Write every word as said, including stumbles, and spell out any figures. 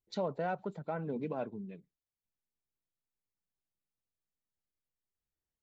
अच्छा होता है, आपको थकान नहीं होगी बाहर घूमने में।